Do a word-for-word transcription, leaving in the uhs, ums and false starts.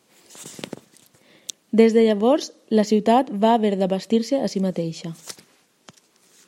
Des de llavors, la ciutat va haver d'abastir-se a si mateixa.